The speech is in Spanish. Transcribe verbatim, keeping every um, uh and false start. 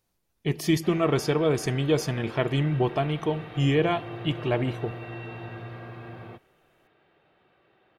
Existe una reserva de semillas en el Jardín Botánico Viera y Clavijo.